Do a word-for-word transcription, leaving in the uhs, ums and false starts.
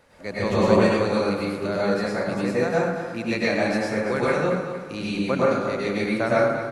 Que todos hemos disfrutado de esa camiseta y tengan ese recuerdo y bueno, que me vistan